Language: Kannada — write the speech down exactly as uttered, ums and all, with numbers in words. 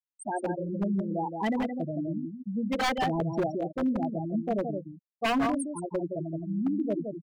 ಸಾವಿರದ ಒಂಬೈನೂರ ಅರವತ್ತರಲ್ಲಿ ಗುಜರಾತ್ ರಾಜ್ಯ ಒಕ್ಕೂಟದ ನಂತರದಲ್ಲಿ ಕಾಂಗ್ರೆಸ್ ಆಡಳಿತವನ್ನು ಮುಂದುವರಿಸಿ